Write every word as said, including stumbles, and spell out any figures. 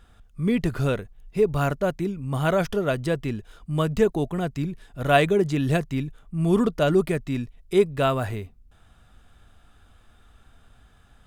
मिठघर हे भारतातील महाराष्ट्र राज्यातील मध्य कोकणातील रायगड जिल्ह्यातील मुरूड तालुक्यातील एक गाव आहे.